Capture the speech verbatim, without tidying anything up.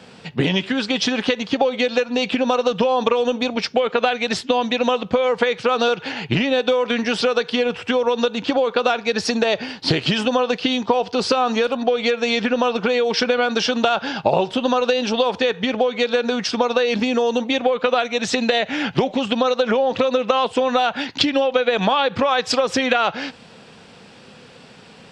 bin iki yüz geçilirken iki boy gerilerinde iki numaralı Don Brown'un bir buçuk boy kadar gerisinde on bir numaralı Perfect Runner. Yine dördüncü sıradaki yeri tutuyor. Onların iki boy kadar gerisinde sekiz numaralı King of the Sun. Yarım boy geride yedi numaralı Grey Ocean hemen dışında. altı numarada Angel of Death. bir boy gerilerinde üç numarada Elino'nun bir boy kadar gerisinde. dokuz numarada Long Runner, daha sonra Kinove ve My Pride sırasıyla